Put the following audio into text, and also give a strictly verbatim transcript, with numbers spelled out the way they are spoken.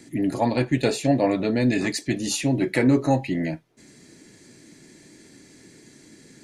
Une grande réputation dans le domaine des expéditions de canot-camping.